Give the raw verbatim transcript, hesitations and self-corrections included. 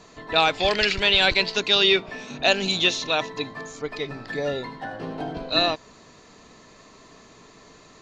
Yeah, I have four minutes remaining, I can still kill you. And he just left the freaking game. Uh.